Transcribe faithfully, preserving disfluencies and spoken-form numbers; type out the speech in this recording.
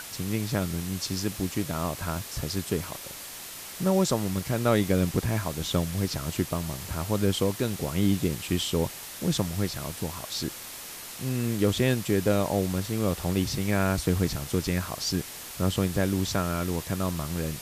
情境下呢，你其实不去打扰他才是最好的。那为什么我们看到一个人不太好的时候，我们会想要去帮忙他，或者说更广义一点去说，为什么会想要做好事？嗯，有些人觉得哦，我们是因为有同理心啊，所以会想做这件好事。然后说你在路上啊，如果看到盲人，